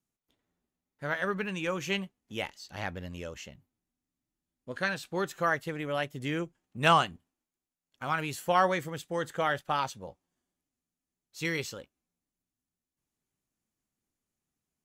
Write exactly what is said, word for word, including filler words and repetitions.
Have I ever been in the ocean? Yes, I have been in the ocean. What kind of sports car activity would I like to do? None. I want to be as far away from a sports car as possible. Seriously.